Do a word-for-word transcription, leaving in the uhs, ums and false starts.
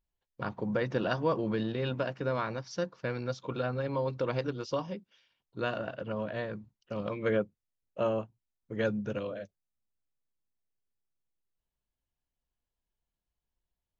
مع كوباية القهوة، وبالليل بقى كده مع نفسك، فاهم، الناس كلها نايمة وانت الوحيد اللي صاحي. لا لا، روقان روقان بجد. اه، بجد روقان.